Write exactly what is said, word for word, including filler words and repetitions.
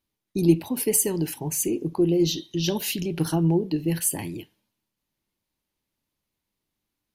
Il est professeur de français au collège Jean-Philippe Rameau de Versailles.